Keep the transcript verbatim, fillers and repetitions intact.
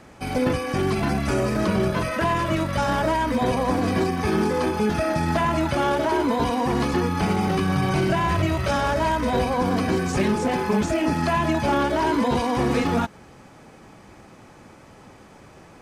Radio Páramo, Radio Páramo, Radio Páramo, cent set punt cinc, Radio Páramo.